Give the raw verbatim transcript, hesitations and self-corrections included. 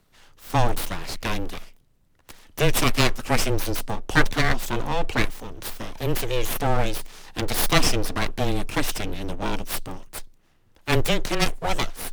forward slash game day. Do check out the Chris Emerson Spot podcast on all platforms for interviews, stories, and discussions about being a Christian in the world of sport. And do connect with us